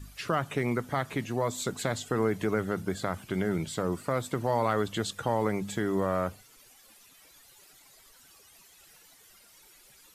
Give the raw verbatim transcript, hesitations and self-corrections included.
tracking, the package was successfully delivered this afternoon. So first of all, I was just calling to uh,